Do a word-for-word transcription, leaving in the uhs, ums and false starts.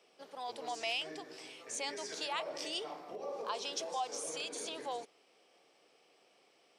Para um outro momento, sendo que aqui a gente pode se desenvolver